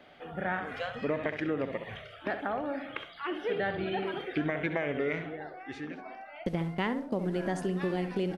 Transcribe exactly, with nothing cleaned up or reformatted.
Berat. Berapa kilo dapat? Nggak tahu. Sudah di timbang-timbang itu ya. Isinya. Sedangkan komunitas lingkungan Clean